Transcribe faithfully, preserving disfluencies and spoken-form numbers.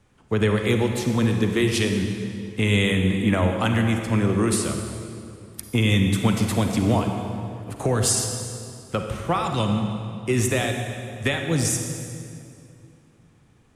where they were able to win a division in, you know, underneath Tony La Russa in twenty twenty-one. Of course, the problem is that that was